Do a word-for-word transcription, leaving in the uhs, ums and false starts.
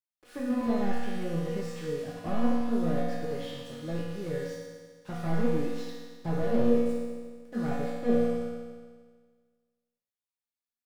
For normal afternoon history of all the polar expeditions of late years, how far they reached, how well aids, and rather failed.